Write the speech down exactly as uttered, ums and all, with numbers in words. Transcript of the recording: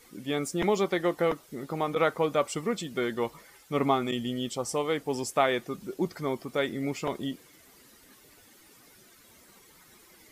Więc nie może tego komandora Colta przywrócić do jego normalnej linii czasowej. Pozostaje, tu, utknął tutaj i muszą i...